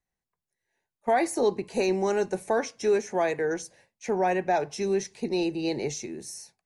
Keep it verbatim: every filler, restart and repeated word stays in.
Kreisel became one of the first Jewish writers to write about Jewish Canadian issues.